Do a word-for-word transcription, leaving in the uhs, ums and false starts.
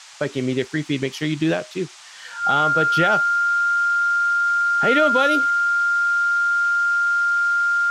Viking Media free feed. Make sure you do that too. Um, but Jeff, how you doing, buddy?